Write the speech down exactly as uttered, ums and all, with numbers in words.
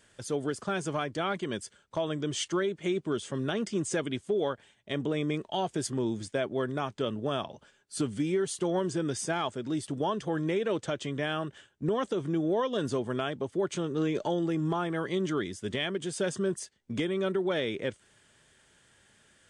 over his classified documents, calling them stray papers from nineteen seventy-four and blaming office moves that were not done well. Severe storms in the south, at least one tornado touching down north of New Orleans overnight, but fortunately only minor injuries. The damage assessments getting underway at